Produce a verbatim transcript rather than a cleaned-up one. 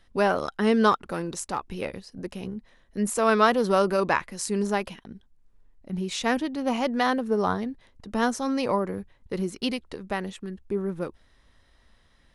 "Well, I am not going to stop here," said the king, "and so I might as well go back as soon as I can." And he shouted to the head man of the line to pass on the order that his edict of banishment be revoked.